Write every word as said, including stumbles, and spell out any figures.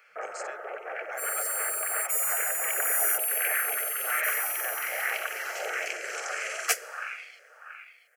Ghosted. I heard there's a whole lot to do. Nicki Minaj is not happy.